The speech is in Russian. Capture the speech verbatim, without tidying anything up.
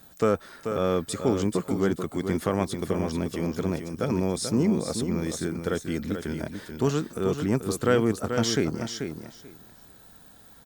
Психолог же не только говорит какую-то информацию, которую можно найти в интернете, да, но с ним, особенно если терапия длительная, тоже клиент выстраивает отношения.